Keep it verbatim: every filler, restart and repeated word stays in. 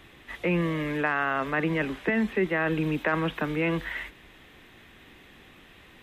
En la Mariña Lucense ya limitamos también